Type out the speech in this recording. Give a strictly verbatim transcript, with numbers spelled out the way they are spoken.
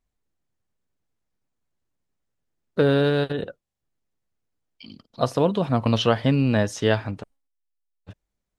أه، اصل برضو احنا كناش رايحين سياحة، انت